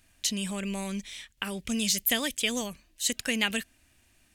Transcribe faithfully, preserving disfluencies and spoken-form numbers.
hormón a úplne, že celé telo, všetko je navrch.